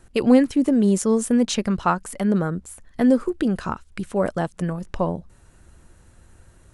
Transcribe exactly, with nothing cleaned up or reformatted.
It went through the measles and the chickenpox and the mumps and the whooping cough before it left the North Pole.